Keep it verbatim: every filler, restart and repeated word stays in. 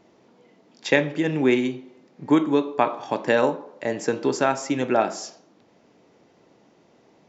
Champion Way, Goodwood Park Hotel and Sentosa Cineblast